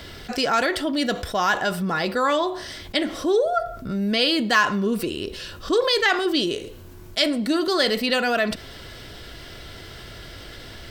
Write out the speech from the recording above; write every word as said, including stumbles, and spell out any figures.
The Otter told me the plot of My Girl, and who made that movie? Who made that movie? And Google it if you don't know what I'm talking about.